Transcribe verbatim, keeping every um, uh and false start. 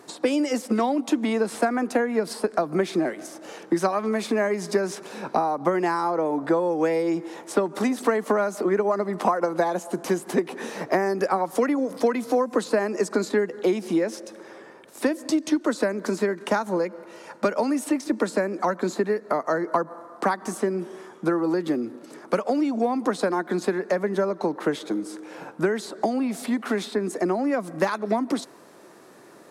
Spain is known to be the cemetery of, of missionaries, because a lot of missionaries just uh, burn out or go away. So please pray for us. We don't want to be part of that statistic. And uh, forty, forty-four percent is considered atheist, fifty-two percent considered Catholic, but only sixty percent are considered are, are practicing their religion. But only one percent are considered evangelical Christians. There's only a few Christians, and only of that one percent